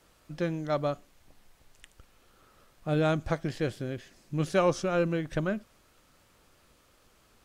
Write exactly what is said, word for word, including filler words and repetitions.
Ding, aber allein packe ich das nicht. Muss ja auch schon alle Medikamente.